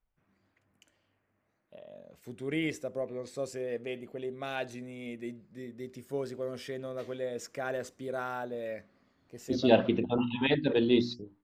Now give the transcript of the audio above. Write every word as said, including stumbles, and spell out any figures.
eh, futurista proprio, non so se vedi quelle immagini dei, dei- dei tifosi quando scendono da quelle scale a spirale che Sì, sì, sembrano... architettonicamente è bellissimo.